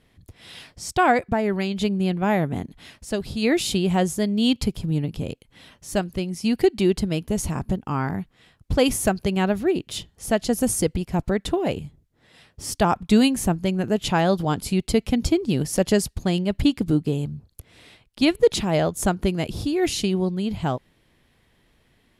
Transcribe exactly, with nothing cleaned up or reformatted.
Start by arranging the environment so he or she has the need to communicate. Some things you could do to make this happen are: place something out of reach, such as a sippy cup or toy. Stop doing something that the child wants you to continue, such as playing a peekaboo game. Give the child something that he or she will need help.